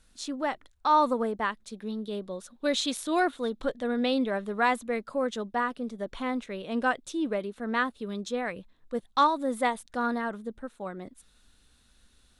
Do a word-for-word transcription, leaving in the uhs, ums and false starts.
She wept all the way back to Green Gables, where she sorrowfully put the remainder of the raspberry cordial back into the pantry and got tea ready for Matthew and Jerry, with all the zest gone out of the performance.